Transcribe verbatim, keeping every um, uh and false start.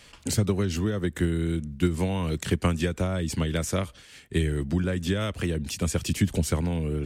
Ça devrait jouer avec euh, devant euh, Crépin Diatta, Ismaïla Sarr et euh, Boulaye Dia. Après, il y a une petite incertitude concernant euh,